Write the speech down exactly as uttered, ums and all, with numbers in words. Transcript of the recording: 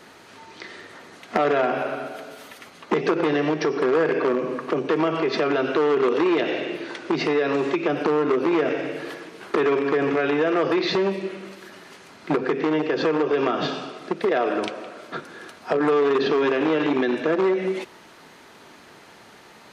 Ahora, esto tiene mucho que ver con, con temas que se hablan todos los días y se diagnostican todos los días, pero que en realidad nos dicen lo que tienen que hacer los demás. ¿De qué hablo? Hablo de soberanía alimentaria